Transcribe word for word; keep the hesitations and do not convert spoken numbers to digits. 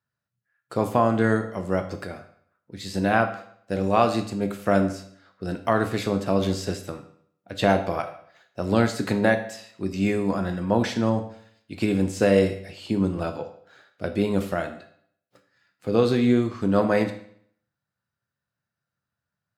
co-founder of Replika, which is an app that allows you to make friends with an artificial intelligence system, a chatbot that learns to connect with you on an emotional, you could even say a human level, by being a friend. For those of you who know my